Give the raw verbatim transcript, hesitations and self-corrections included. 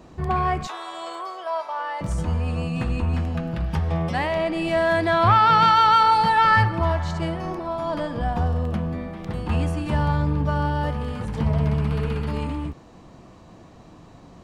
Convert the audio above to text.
My true love I've seen, many an hour I've watched him all alone. He's young but he's dead.